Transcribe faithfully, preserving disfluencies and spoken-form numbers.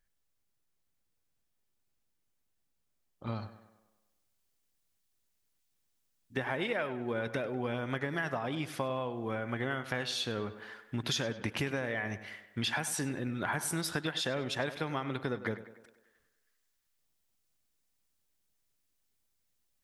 اه، دي حقيقة. وده ومجاميع ضعيفة، ومجاميع ما فيهاش متوشة قد كده يعني. مش حاسس ان إن- حاسس النسخة دي وحشة قوي. مش عارف ليه هم عملوا كده بجد.